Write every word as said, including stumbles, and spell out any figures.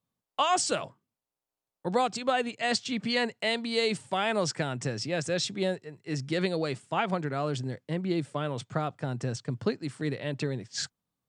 Also, we're brought to you by the S G P N N B A Finals Contest. Yes, S G P N is giving away five hundred dollars in their N B A Finals prop contest, completely free to enter and ex-